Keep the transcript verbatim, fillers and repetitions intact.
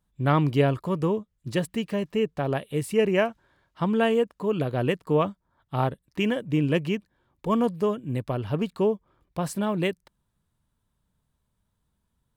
ᱱᱟᱢᱜᱤᱭᱟᱞ ᱠᱚᱫᱚ ᱡᱟᱹᱥᱛᱤᱠᱟᱭᱛᱮ ᱛᱟᱞᱟ ᱮᱥᱤᱭᱟ ᱨᱮᱭᱟᱜ ᱦᱟᱢᱞᱟᱭᱮᱫ ᱠᱚ ᱞᱟᱜᱟ ᱞᱮᱫ ᱠᱚᱣᱟ ᱟᱨ ᱛᱤᱱᱟᱹᱜ ᱫᱤᱱ ᱞᱟᱹᱜᱤᱫ ᱯᱚᱱᱚᱛ ᱫᱚ ᱱᱮᱯᱟᱞ ᱦᱟᱹᱵᱤᱡ ᱠᱚ ᱯᱟᱥᱱᱟᱣ ᱞᱮᱫ ᱾